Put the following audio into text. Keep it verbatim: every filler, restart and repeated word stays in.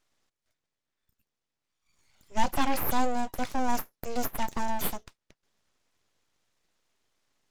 Дата растения трюфеля с листьев хороших.